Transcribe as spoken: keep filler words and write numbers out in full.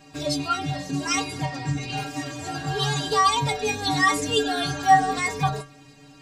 Dashboard, like, comment. Я это первый раз видела, и первый раз